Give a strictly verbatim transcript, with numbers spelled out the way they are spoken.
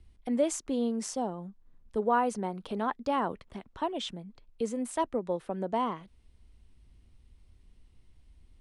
And this being so, the wise men cannot doubt that punishment is inseparable from the bad.